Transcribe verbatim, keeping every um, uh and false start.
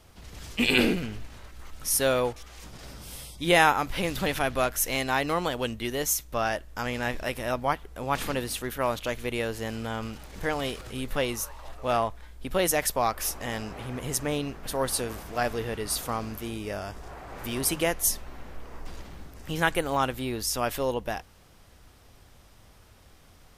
So, yeah, I'm paying twenty-five bucks, and I normally wouldn't do this, but I mean, I like I watch I watched one of his free for all and strike videos, and um, apparently he plays well. He plays Xbox, and he, his main source of livelihood is from the uh, views he gets. He's not getting a lot of views, so I feel a little bad.